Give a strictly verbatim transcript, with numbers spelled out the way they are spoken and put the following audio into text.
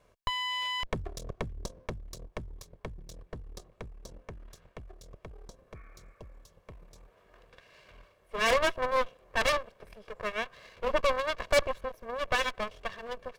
Заримдах миний дараагийн битгий хэлэх байгаа. Ингээд миний дотоод ертөнц миний байгаа байдлаа хамгийн төгс